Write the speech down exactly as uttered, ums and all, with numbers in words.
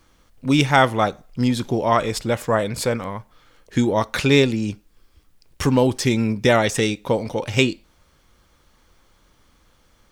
we have like musical artists left, right and center who are clearly promoting, dare I say, quote unquote, hate.